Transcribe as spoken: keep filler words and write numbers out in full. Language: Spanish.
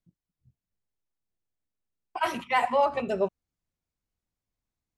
Ay, vos,